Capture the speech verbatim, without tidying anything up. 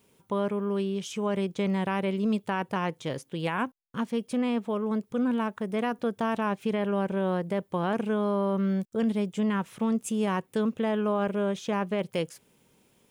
părului și o regenerare limitată a acestuia, afecțiunea evoluând până la căderea totală a firelor de păr în regiunea frunții, a tâmplelor și a vertex.